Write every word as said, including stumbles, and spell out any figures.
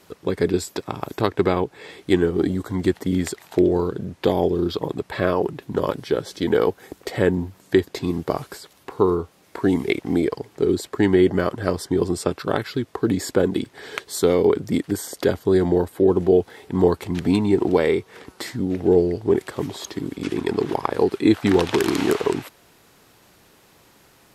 like I just uh, talked about, you know, you can get these for dollars on the pound, not just, you know, ten, fifteen bucks per pre-made meal. Those pre-made Mountain House meals and such are actually pretty spendy. So the, this is definitely a more affordable and more convenient way to roll when it comes to eating in the wild if you are bringing your own.